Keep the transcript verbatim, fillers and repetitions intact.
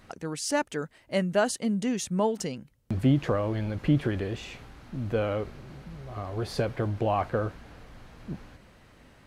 the receptor and thus induce molting. In vitro, in the Petri dish, the uh, receptor blocker